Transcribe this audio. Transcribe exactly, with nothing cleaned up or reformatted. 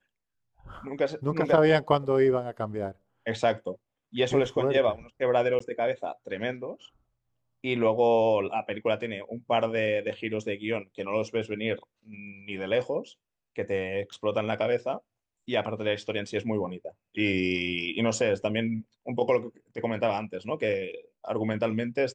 Nunca, Nunca nunca sabían cuándo iban a cambiar. Exacto. Y eso Qué les conlleva fuerte. unos quebraderos de cabeza tremendos. Y luego la película tiene un par de, de giros de guión que no los ves venir ni de lejos, que te explotan la cabeza. Y aparte la historia en sí es muy bonita. Y, y no sé, es también un poco lo que te comentaba antes, ¿no? Que argumentalmente